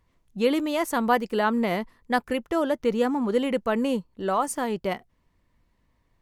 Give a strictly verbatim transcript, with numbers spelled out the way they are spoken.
எளிமையா சம்பாதிக்கலாம்னு நான் கிரிப்டோல தெரியாம முதலீடு பண்ணி லாஸ் ஆயிட்டேன்.